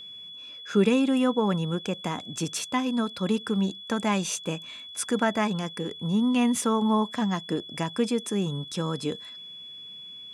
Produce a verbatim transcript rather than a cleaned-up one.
フレイル予防に向けた自治体の取り組みと題して、筑波大学人間総合科学学術院教授